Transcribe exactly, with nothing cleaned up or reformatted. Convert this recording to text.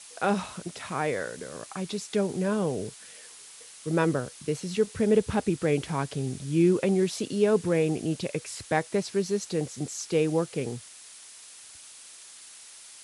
"Oh, I'm tired," or "I just don't know." Remember, this is your primitive puppy brain talking. You and your C E O brain need to expect this resistance and stay working.